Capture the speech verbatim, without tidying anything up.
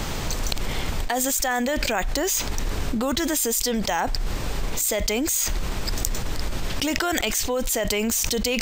As a standard practice, go to the System tab, Settings. Click on Export Settings to take